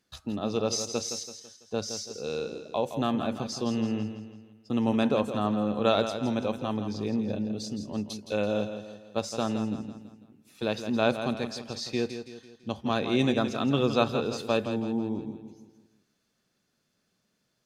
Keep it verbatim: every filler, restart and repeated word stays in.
Also dass, dass, dass äh, Aufnahmen einfach so, ein, so eine Momentaufnahme oder als Momentaufnahme gesehen werden müssen und äh, was dann vielleicht im Live-Kontext passiert, nochmal eh eine ganz andere Sache ist, weil du